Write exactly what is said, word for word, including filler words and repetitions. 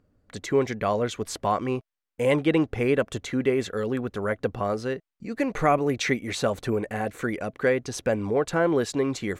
to two hundred dollars with SpotMe and getting paid up to two days early with direct deposit, you can probably treat yourself to an ad-free upgrade to spend more time listening to your